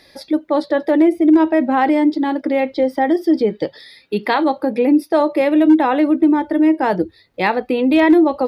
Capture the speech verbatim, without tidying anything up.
First look పోస్టర్తోనే సినిమాపై భారీ అంచనాలు క్రియేట్ చేశాడు సుజిత్. ఇక ఒక్క గ్లిమ్స్తో కేవలం టాలీవుడ్ని మాత్రమే కాదు యావత్ ఇండియాను ఒక